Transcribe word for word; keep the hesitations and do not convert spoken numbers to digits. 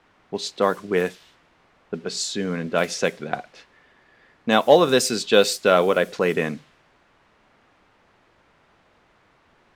we'll start with the bassoon and dissect that. Now all of this is just uh, what I played in.